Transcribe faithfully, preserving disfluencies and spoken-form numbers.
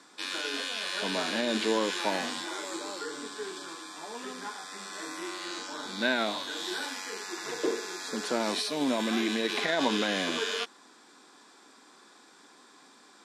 on my Android phone. Now, sometime soon I'm gonna need me a cameraman.